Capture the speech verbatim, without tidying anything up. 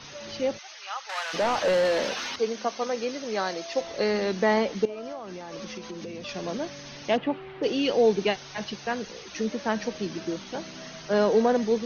Şey yaparım ya bu arada. E, senin kafana gelirim yani. Çok e, be, beğeniyorum yani bu şekilde yaşamanı. Ya çok da iyi oldu gerçekten. Çünkü sen çok iyi gidiyorsun. E, umarım bozuk